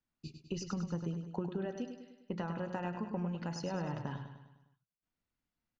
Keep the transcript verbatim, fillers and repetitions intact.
Hizkuntzatik, kulturatik, eta horretarako komunikazioa behar da.